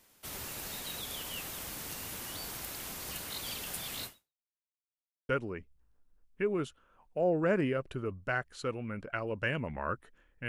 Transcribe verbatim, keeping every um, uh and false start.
Steadily. It was already up to the back settlement Alabama mark,